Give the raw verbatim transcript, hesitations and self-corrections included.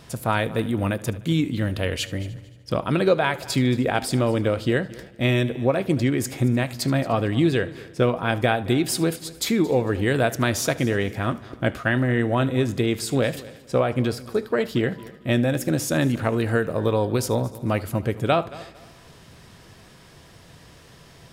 specify that you want it to be your entire screen. So I'm gonna go back to the AppSumo window here, and what I can do is connect to my other user. So I've got Dave Swift two over here, that's my secondary account. My primary one is Dave Swift. So I can just click right here, and then it's gonna send, you probably heard a little whistle, the microphone picked it up.